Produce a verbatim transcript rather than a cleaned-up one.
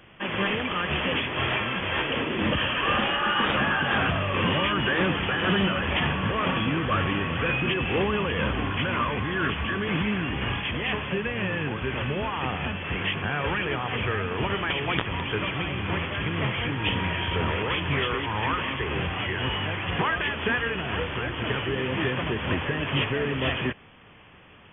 Graham Archbishop. Bar Dance Saturday night, brought to you by the Executive Royal Inn. Now here's Jimmy Hughes. Yes, it is. It's moi. Uh, really, officer, look at my license. It's me, Hughes Shoes, right here on our stage. Bar Dance Saturday night. Thank you very much.